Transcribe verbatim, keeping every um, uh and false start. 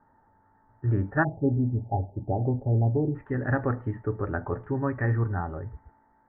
Li transloĝiĝis al Ĉikago kaj laboris kiel raportisto por la kortumoj kaj ĵurnaloj.